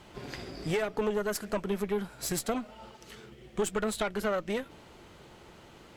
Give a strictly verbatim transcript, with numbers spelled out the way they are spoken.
ये आपको मिल जाता है इसका company fitted system, push button start के साथ आती है।